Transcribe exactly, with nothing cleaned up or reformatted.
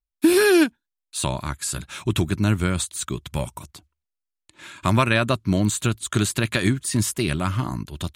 sa Axel och tog ett nervöst skutt bakåt. Han var rädd att monstret skulle sträcka ut sin stela hand och ta